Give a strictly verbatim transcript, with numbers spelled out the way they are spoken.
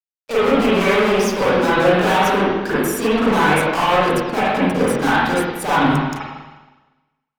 It would be very useful if my web browser could synchronize all its preferences, not just some.